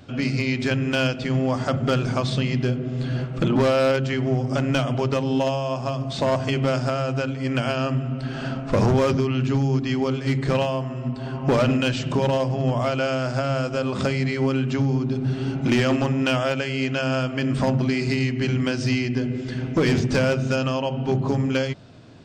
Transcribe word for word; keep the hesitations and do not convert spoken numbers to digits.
به جنات وحب الحصيد، فالواجب أن نعبد الله صاحب هذا الإنعام، فهو ذو الجود والإكرام، وأن نشكره على هذا الخير والجود ليمن علينا من فضله بالمزيد. وإذ تأذن ربكم لئن